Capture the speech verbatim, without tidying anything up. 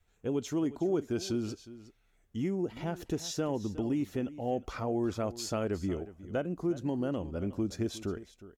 And what's really cool with this is you have to sell the belief in all powers outside of you. That includes momentum. That includes history.